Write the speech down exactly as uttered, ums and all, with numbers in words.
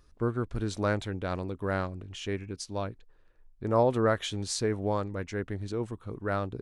Berger put his lantern down on the ground and shaded its light, in all directions save one by draping his overcoat round it.